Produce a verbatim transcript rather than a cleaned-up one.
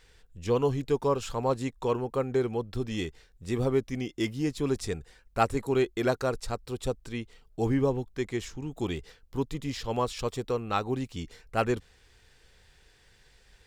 জনহিতকর সামাজিক কর্মকাণ্ডের মধ্য দিয়ে যেভাবে তিনি এগিয়ে চলেছেন তাতে করে এলাকার ছাত্রছাত্রী, অভিভাবক থেকে শুরু করে প্রতিটি সমাজ সচেতন নাগরিকই তাদের